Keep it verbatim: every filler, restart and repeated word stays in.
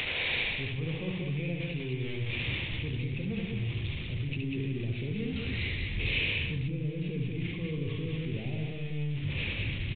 pues fuera todo que vinieras por el internet. Así que en la feria, pues yo a veces el disco de juegos tirados,